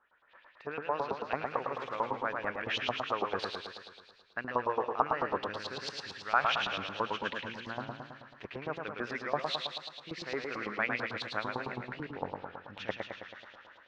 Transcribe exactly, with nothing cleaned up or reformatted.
Tillip was at length overthrown by the ambition of Clovis, and although unable to assist his rash and unfortunate kinsman, the king of the Visigoths, he saved the remains of his family and people in check.